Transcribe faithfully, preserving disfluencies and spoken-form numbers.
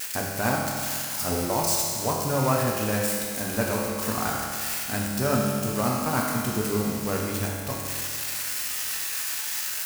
At that, I lost what Noah had left and let out a cry, and turned to run back into the room where we had talked.